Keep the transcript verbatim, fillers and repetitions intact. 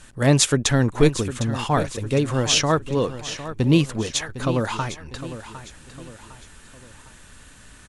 Ransford turned quickly Ransford from turned the hearth and gave her a sharp look, beneath which her color heightened.